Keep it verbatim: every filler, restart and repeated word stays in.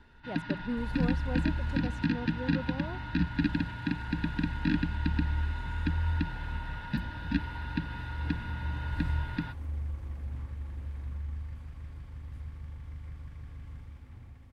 Yes, but whose horse was it that took us to North Riverboro?